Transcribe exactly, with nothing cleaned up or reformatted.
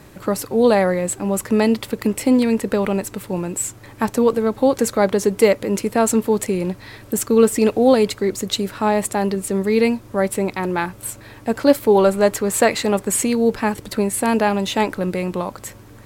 across all areas and was commended for continuing to build on its performance. After what the report described as a dip in two thousand fourteen, the school has seen all age groups achieve higher standards in reading, writing and maths. A cliff fall has led to a section of the seawall path between Sandown and Shanklin being blocked.